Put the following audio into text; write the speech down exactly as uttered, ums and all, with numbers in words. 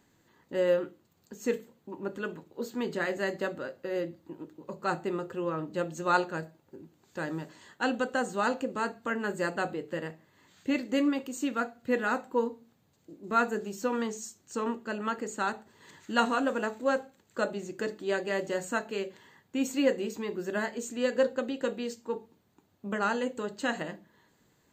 सिर्फ मतलब उसमें जायज़ है जब औकात मकरूह, जब ज़वाल का टाइम है। अलबत्ता ज़वाल के बाद पढ़ना ज़्यादा बेहतर है। फिर दिन में किसी वक्त, फिर रात को बाज़ हदीसों में सोम कलमा के साथ ला हौल वला कुव्वत का भी जिक्र किया गया है, जैसा कि तीसरी हदीस में गुजरा है। इसलिए अगर कभी कभी इसको बढ़ा ले तो अच्छा है।